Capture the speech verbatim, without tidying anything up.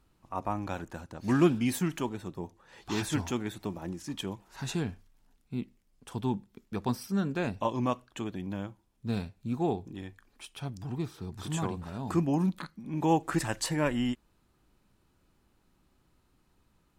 아방가르드하다. 물론 미술 쪽에서도 예술 맞아. 쪽에서도 많이 쓰죠. 사실 이 저도 몇 번 쓰는데 아, 음악 쪽에도 있나요? 네, 이거 예. 잘 모르겠어요. 무슨 그쵸. 말인가요? 그 모르는 거 그 자체가 이